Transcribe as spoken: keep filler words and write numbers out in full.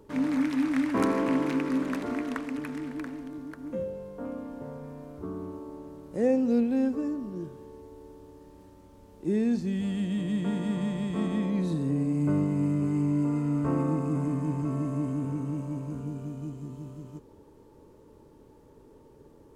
And the living is easy.